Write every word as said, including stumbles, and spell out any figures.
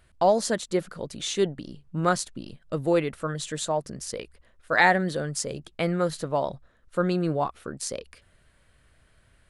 All such difficulties should be, must be, avoided for Mister Salton's sake, for Adam's own sake, and most of all, for Mimi Watford's sake.